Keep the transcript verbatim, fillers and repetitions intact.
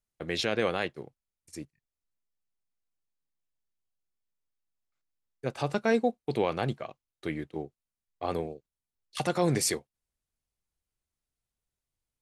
メジャーではないと気づいて。いや戦いごっことは何かというと、あの、戦うんですよ。